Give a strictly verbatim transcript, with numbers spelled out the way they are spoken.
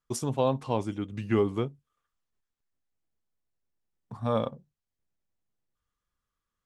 Isını falan tazeliyordu bir gölde. Ha,